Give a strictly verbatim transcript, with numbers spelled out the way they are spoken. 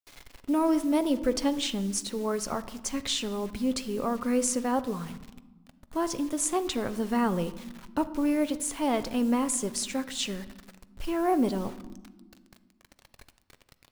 nor with many pretensions towards architectural beauty or grace of outline. But in the center of the valley upreared its head a massive structure, pyramidal.